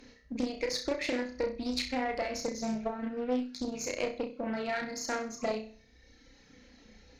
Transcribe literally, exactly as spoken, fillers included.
The description of the beach paradises in Von Ricky's epic Ramayana sounds like